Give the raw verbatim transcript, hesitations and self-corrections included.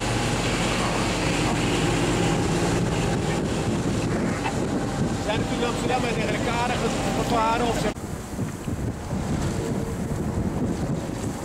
Zijn er in Amsterdam bij tegen de kade gevaren of